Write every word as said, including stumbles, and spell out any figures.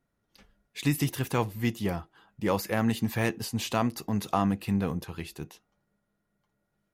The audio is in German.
Schließlich trifft er auf Vidya, die aus ärmlichen Verhältnissen stammt und arme Kinder unterrichtet.